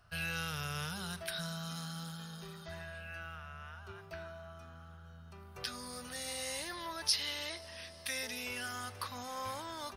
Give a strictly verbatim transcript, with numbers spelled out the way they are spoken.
तूने मुझे तेरी आँखों